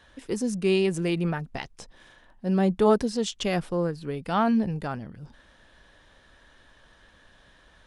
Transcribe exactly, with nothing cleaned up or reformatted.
Life is as gay as Lady Macbeth, and my daughter's as cheerful as Regan and Goneril.